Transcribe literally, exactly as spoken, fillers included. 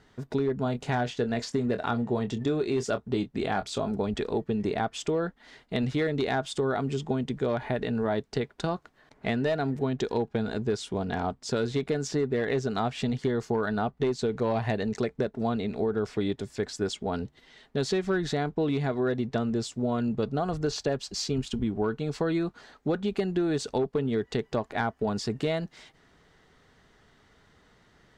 I've cleared my cache. The next thing that I'm going to do is update the app. So I'm going to open the App Store, and here in the App Store, I'm just going to go ahead and write TikTok, and then I'm going to open this one out. So as you can see, there is an option here for an update, so go ahead and click that one in order for you to fix this one. Now say for example you have already done this one, but none of the steps seems to be working for you. What you can do is open your TikTok app once again,